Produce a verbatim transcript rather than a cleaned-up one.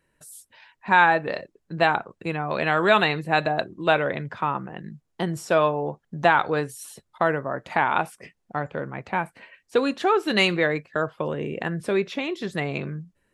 had that, you know, in our real names had that letter in common. And so that was part of our task, Arthur and my task. So we chose the name very carefully. And so he changed his name